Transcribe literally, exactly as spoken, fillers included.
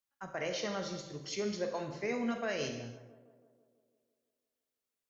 Apareixen les instruccions de com fer una paella.